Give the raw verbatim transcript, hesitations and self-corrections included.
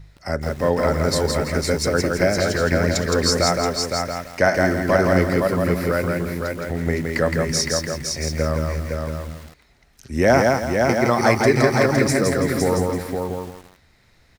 on the boat on this one because that's already passed. You already went to go stock. Got your butter maker from your friend, homemade gummies. And, um, yeah, yeah, you know, I did have gummies though before.